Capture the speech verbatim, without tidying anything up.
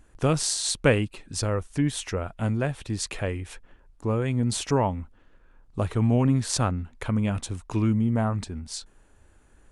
Thus spake Zarathustra, and left his cave, glowing and strong, like a morning sun coming out of gloomy mountains.